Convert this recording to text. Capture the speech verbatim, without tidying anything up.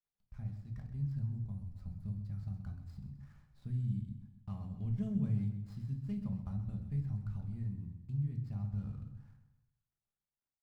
它也是改编成木管重奏加上钢琴，所以啊、呃，我认为其实这种版本非常考验音乐家的